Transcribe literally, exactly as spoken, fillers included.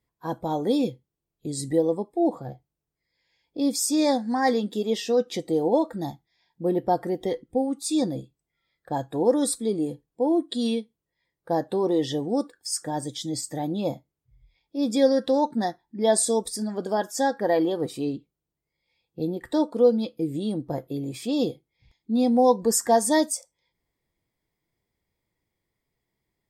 а полы из белого пуха. И все маленькие решетчатые окна были покрыты паутиной, которую сплели пауки, которые живут в сказочной стране и делают окна для собственного дворца королевы-фей. И никто, кроме Вимпа или феи, не мог бы сказать,